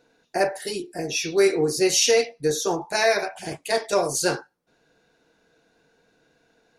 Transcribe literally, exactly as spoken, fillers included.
apprit à jouer aux échecs de son père à quatorze ans.